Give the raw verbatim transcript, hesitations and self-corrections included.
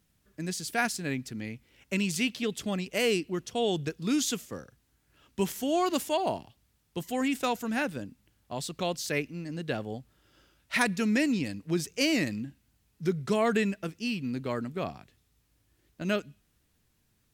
and this is fascinating to me, in Ezekiel twenty-eight, we're told that Lucifer, before the fall, before he fell from heaven, also called Satan and the devil, had dominion, was in the Garden of Eden, the Garden of God. Now note,